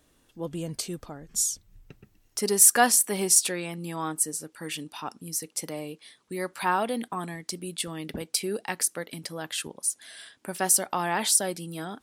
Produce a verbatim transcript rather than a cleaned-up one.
will be in two parts. To discuss the history and nuances of Persian pop music today, we are proud and honored to be joined by two expert intellectuals, Professor Arash Saidinian